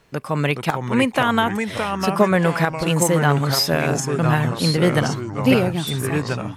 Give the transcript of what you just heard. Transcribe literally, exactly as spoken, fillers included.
då kommer det kapp. Om inte annat så kommer det nog kapp på insidan hos uh, de här individerna. Det är ganska individerna.